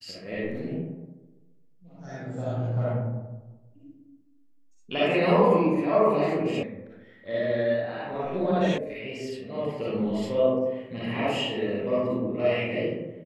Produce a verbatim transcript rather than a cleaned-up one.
ايوه فاهمك اه. لكن هو في في الاول وفي الاخر مش عيب. آه، برضو انا شايف في حيث في نقطه المواصلات ما تتعبش، آه، برضو رايح جاي.